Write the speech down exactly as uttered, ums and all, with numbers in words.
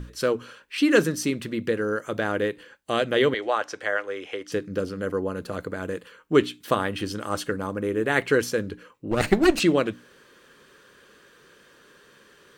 So she doesn't seem to be bitter about it. Uh, Naomi Watts apparently hates it and doesn't ever want to talk about it, which, fine, she's an Oscar-nominated actress, and why would she want to